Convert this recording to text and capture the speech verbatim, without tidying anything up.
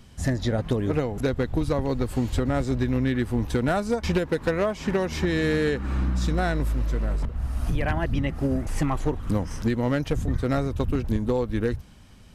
sens giratoriu. Rău. De pe Cuza-Vodă funcționează, din Unirii funcționează și de pe Cărărașilor și Sinaia nu funcționează. Era mai bine cu semafor? Nu. Din moment ce funcționează totuși din două direcții.